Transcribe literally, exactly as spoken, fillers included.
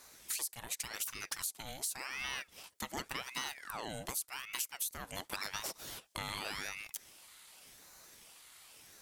wszystkie rozczarowania czaskie są tak naprawdę bezpodstawne, ponieważ